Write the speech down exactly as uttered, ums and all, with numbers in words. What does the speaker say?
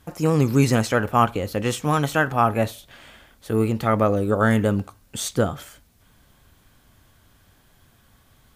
Not the only reason I started a podcast. I just wanted to start a podcast so we can talk about like random stuff.